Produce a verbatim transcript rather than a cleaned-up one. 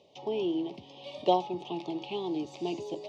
between Gulf and Franklin counties makes it